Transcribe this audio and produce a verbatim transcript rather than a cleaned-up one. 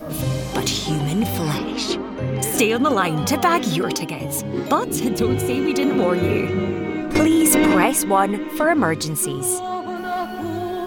but human flesh. Stay on the line to bag your tickets, but don't say we didn't warn you. Please press one for emergencies.